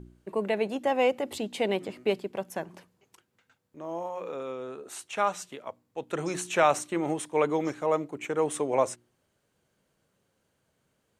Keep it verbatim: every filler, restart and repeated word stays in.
Jako kde vidíte vy ty příčiny těch pěti procent? No, z části, a podtrhuji z části, mohu s kolegou Michalem Kučerou souhlasit.